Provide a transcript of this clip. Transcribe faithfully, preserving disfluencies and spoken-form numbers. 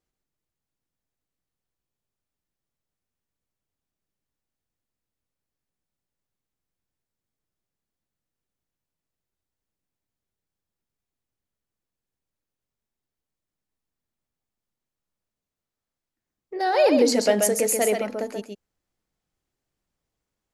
No, io invece penso che sarei portati